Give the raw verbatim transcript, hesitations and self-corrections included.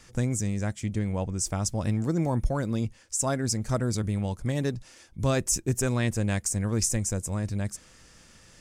things, and he's actually doing well with his fastball. And really more importantly, sliders and cutters are being well commanded, but it's Atlanta next, and it really stinks that it's Atlanta next.